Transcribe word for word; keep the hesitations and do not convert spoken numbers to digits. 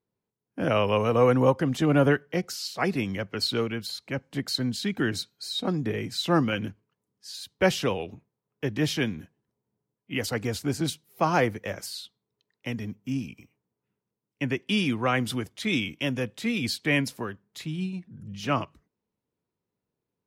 Hello, hello, and welcome to another exciting episode of Skeptics and Seekers Sunday Sermon Special Edition. Yes, I guess this is five S and an E. And the E rhymes with T, and the T stands for T-Jump.